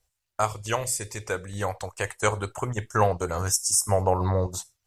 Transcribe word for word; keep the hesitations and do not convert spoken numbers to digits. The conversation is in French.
Ardian s'est établi en tant qu'acteur de premier plan de l'investissement dans le monde.